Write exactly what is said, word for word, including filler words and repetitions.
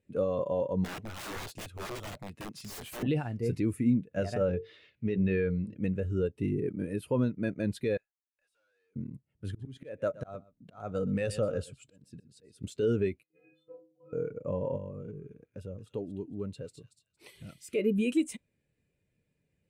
og, og, og Morten har også lidt hovedretten i den situation. Selvfølgelig har han det. Så det er jo fint. Altså, ja, men, øh, men hvad hedder det? Jeg tror, man, man, man skal... Man skal huske, at der, der, der har været masser af substans i den sag, som stadigvæk øh, og, og, øh, altså, står u- uantastet. Ja. Skal det virkelig tage